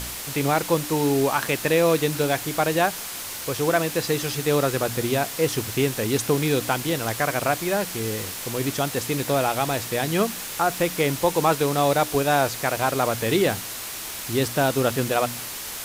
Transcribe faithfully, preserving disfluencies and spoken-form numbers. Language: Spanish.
continuar con tu ajetreo yendo de aquí para allá, pues seguramente seis o siete horas de batería es suficiente. Y esto unido también a la carga rápida, que como he dicho antes tiene toda la gama este año, hace que en poco más de una hora puedas cargar la batería. Y esta duración de la batería